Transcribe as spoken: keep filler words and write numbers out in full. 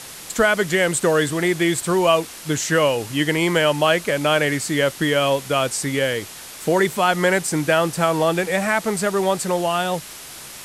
Traffic jam stories. We need these throughout the show. You can email Mike at nine eighty C F P L dot C A. forty-five minutes in downtown London. It happens every once in a while.